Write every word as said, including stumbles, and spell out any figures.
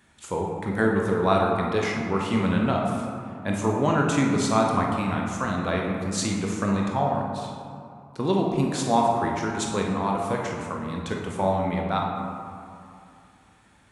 Folk, compared with their latter condition, were human enough, and for one or two besides my canine friend, I even conceived a friendly tolerance. The little pink sloth creature displayed an odd affection for me and took to following me about.